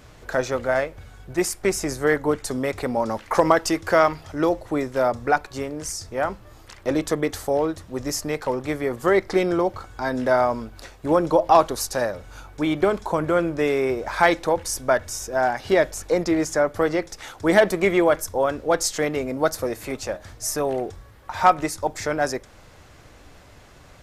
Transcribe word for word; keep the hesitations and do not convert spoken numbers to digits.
Casual guy. This piece is very good to make a monochromatic um, look with uh, black jeans, yeah, a little bit fold. With this sneaker will give you a very clean look, and um, you won't go out of style. We don't condone the high tops, but uh, here at N T V Style Project, we had to give you what's on, what's trending, and what's for the future. So have this option as a